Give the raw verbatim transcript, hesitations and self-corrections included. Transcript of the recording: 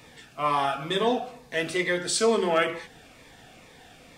uh, middle and take out the solenoid.